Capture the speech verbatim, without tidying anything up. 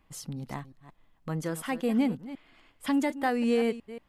습니다. 먼저 사계는 상자 따위에